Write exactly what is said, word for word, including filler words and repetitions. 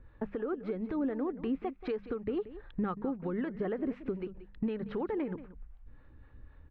అసలు జంతువులను డీసెక్ట్ చేస్తుంటే నాకు ఒళ్ళు జలదరిస్తుంది. నేను చూడలేను.